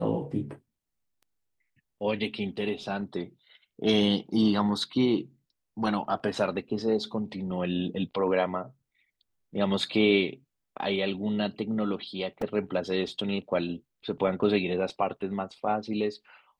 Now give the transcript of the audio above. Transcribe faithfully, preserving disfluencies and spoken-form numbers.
todo tipo. Oye, qué interesante. Eh, y digamos que, bueno, a pesar de que se descontinuó el, el programa, digamos que hay alguna tecnología que reemplace esto en el cual se puedan conseguir esas partes más fáciles